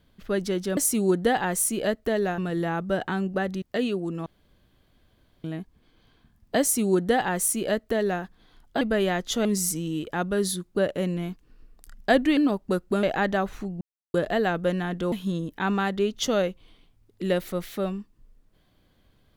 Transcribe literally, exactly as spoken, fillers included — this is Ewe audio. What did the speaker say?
ƒe dzedzeme. Esi wòde asi ete la me le abe aŋugbaɖiɖi eye wònɔ xlẽ. Esi wòde asi ete la, eɖoe be yeatsɔe zii abe zukpe ene. Eɖoe nɔ kpekpem aɖaƒu gbe elabena ɖewo hĩ ame aɖee tsɔe le fefem.